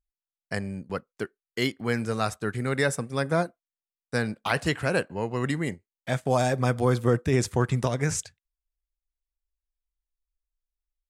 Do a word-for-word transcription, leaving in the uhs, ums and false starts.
and what th- eight wins in the last thirteen O D S, something like that, then I take credit. What, what do you mean? F Y I, my boy's birthday is fourteenth of August.